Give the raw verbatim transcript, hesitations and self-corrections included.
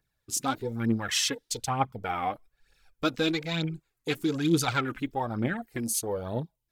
Let's not give them any more shit to talk about. But then again, if we lose one hundred people on American soil,